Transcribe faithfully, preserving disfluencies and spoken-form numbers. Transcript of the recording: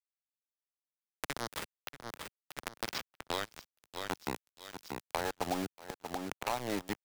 Поэтому, поэтому Испания